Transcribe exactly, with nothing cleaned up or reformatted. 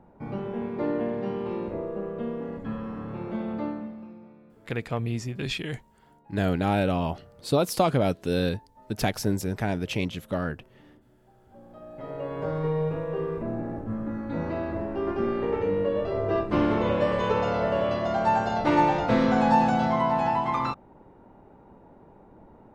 Gonna come easy this year. No, not at all. So let's talk about the, the Texans and kind of the change of guard.